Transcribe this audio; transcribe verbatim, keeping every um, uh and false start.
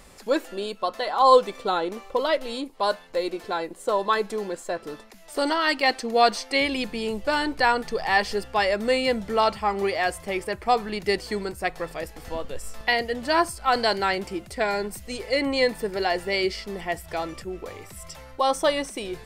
with me, but they all decline. Politely, but they decline. So my doom is settled. So now I get to watch Delhi being burned down to ashes by a million blood-hungry Aztecs that probably did human sacrifice before this. And in just under ninety turns, the Indian civilization has gone to waste. Well, so you see,